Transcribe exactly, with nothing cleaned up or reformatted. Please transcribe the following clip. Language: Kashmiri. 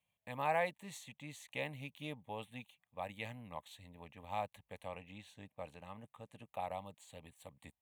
ایم آر آی تہٕ سی ٹی سکین ہیٚکہِ بوزنٕکۍ واریاہن نقص ہٕنٛدۍ وجوہات پیتھولوجی سۭتۍ پرزناونہٕ خٲطرٕ کارآمد ثٲبت سپدِتھ۔